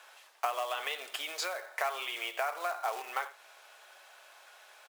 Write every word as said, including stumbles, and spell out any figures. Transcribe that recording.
A l'element quinze cal limitar-la a un màxim